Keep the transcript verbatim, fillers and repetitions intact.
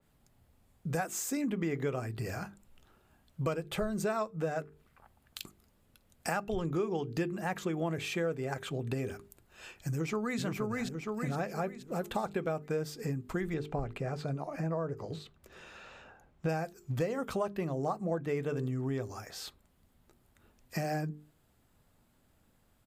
That seemed to be a good idea, but it turns out that Apple and Google didn't actually want to share the actual data. And there's a reason there's for a that. Reason. There's a reason. And I, I've, I've talked about this in previous podcasts and, and articles, that they are collecting a lot more data than you realize. And